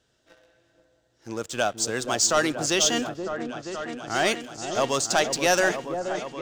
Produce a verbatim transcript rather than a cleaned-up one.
and lift it up. So there's my starting position. All right, elbows tight together.